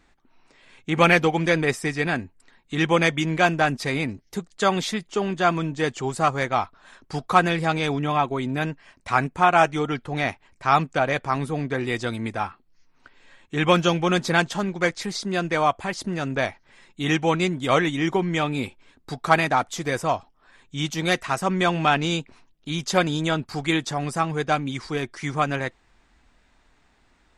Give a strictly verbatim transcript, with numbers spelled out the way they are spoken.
이번에 녹음된 메시지는 일본의 민간단체인 특정 실종자 문제 조사회가 북한을 향해 운영하고 있는 단파 라디오를 통해 다음 달에 방송될 예정입니다. 일본 정부는 지난 천구백칠십 년대와 팔십 년대 일본인 열일곱 명이 북한에 납치돼서 이 중에 다섯 명만이 이천이 년 북일 정상회담 이후에 귀환을 했고